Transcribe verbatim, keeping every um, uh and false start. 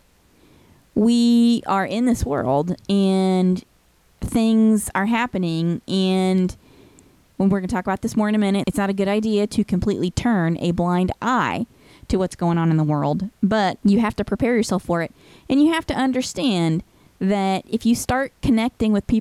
we are in this world and things are happening, and when we're going to talk about this more in a minute, it's not a good idea to completely turn a blind eye to what's going on in the world, but you have to prepare yourself for it, and you have to understand that if you start connecting with people